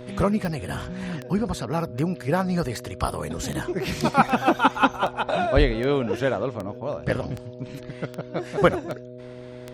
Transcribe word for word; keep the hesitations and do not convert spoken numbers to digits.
Crónica Negra. Hoy vamos a hablar de un cráneo destripado en Usera. Oye, que yo en Usera, Adolfo, no jodas. Perdón. Bueno,